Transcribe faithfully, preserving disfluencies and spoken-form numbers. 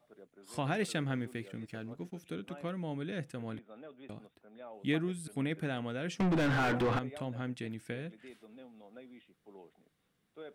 خواهرش هم همین فکر رو می‌کرد، میگفت افتاده تو کار معامله احتمالی. یه روز خونه پدر مادرشون بودن هر دو، هم تام هم جنیفر.